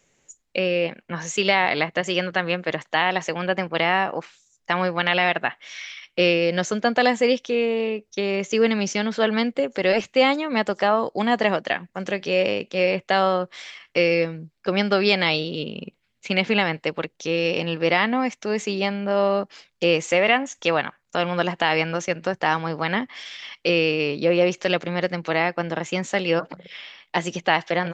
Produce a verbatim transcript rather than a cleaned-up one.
Eh, no sé si la, la está siguiendo también, pero está la segunda temporada, uf, está muy buena la verdad. Eh, no son tantas las series que, que sigo en emisión usualmente, pero este año me ha tocado una tras otra. Encuentro que, que he estado eh, comiendo bien ahí cinéfilamente, porque en el verano estuve siguiendo eh, Severance, que bueno, todo el mundo la estaba viendo, siento, estaba muy buena. Eh, yo había visto la primera temporada cuando recién salió, así que estaba esperando